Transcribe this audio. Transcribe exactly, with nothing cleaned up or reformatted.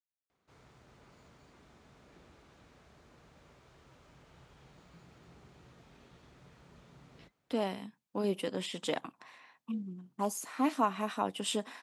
对，我也觉得是这样。嗯，还是还好还好，就是